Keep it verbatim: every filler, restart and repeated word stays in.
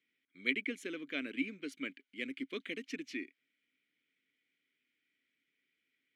Medical செலவுக்கான reimbursement எனக்கு இப்போ கிடைச்சிருச்சு.